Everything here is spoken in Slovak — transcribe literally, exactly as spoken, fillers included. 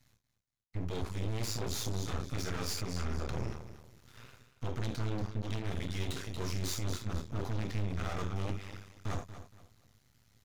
Boh vyniesol súd nad izraelským národom. Popri tom budeme vidieť Boží súd nad okolitými národmi a